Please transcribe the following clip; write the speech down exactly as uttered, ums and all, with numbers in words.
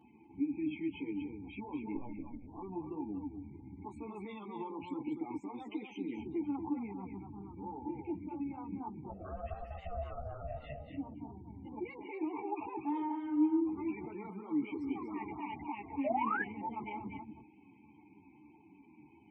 Він тисячу відчинів. Siłownik. Albo w domu. Postanowienia noworoczne pytam. Są jakieś czy nie? Nie brakuje nam. Wszystkie spełniłam sam. Więcej ruchu. Czyli tak na zdrowiu się zgadza. Tak, tak, tak.